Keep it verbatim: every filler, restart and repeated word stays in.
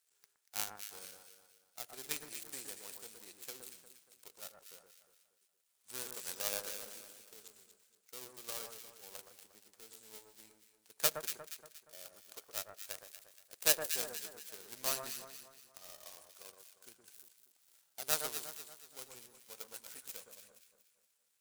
And uh, I could immediately see then when somebody had chosen to put that uh, verse on their life, the person who chose the life is more likely to be the person who will be the company uh, who put that text. A text then that uh, reminded me uh, of God's goodness. And as I was wondering what I might preach on,